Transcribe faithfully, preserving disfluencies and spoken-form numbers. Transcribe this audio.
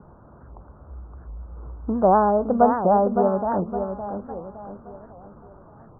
Да, это большая девочка.